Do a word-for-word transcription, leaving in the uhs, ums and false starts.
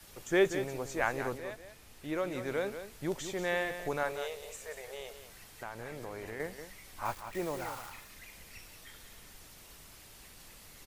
죄 짓는 것이 아니로되 이런 이들은 육신의 고난이 있으리니 나는 너희를 아끼노라.